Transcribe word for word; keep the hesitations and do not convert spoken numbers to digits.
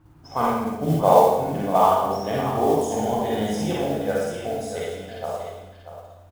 von Umbauten im Rathaus Lemmerhof zur Modernisierung der Sicherungstechnik statt.